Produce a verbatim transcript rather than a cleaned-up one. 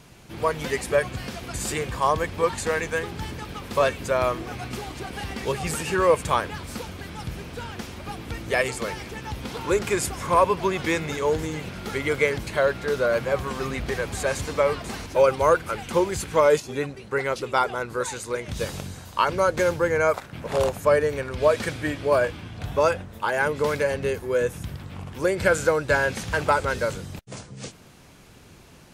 one you'd expect to see in comic books or anything, but, um, well, he's the hero of time. Yeah, he's Link. Link has probably been the only video game character that I've ever really been obsessed about. Oh, and Mark, I'm totally surprised you didn't bring up the Batman versus Link thing. I'm not going to bring it up, the whole fighting and what could beat what, but I am going to end it with Link has his own dance and Batman doesn't.